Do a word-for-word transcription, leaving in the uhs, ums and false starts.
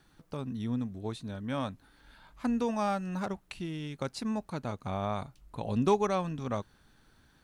했던 이유는 무엇이냐면 한동안 하루키가 침묵하다가 그 언더그라운드라고